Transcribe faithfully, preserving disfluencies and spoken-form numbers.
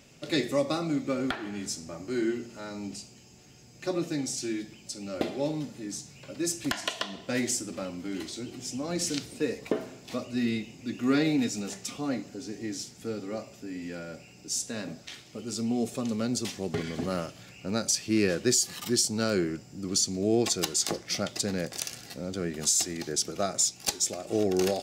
Okay, for our bamboo bow we need some bamboo, and a couple of things to, to know. One is that this piece is from the base of the bamboo, so it's nice and thick, but the, the grain isn't as tight as it is further up the, uh, the stem. But there's a more fundamental problem than that, and that's here. This, this node, there was some water that's got trapped in it. I don't know if you can see this, but that's, it's like all rotten